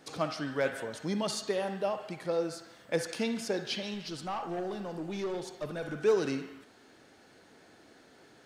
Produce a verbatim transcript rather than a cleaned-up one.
country read for us. We must stand up because, as King said, change does not roll in on the wheels of inevitability.